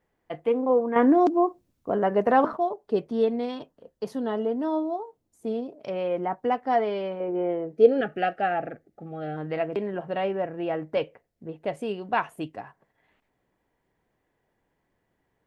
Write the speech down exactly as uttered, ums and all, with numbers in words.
Tengo una Lenovo con la que trabajo que tiene, es una Lenovo, ¿sí? Eh, la placa de, de- tiene una placa r- como de, de la que tienen los drivers Realtek, ¿viste? Así, básica.